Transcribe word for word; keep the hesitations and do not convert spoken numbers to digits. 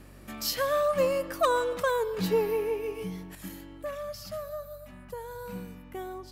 朝你狂奔去。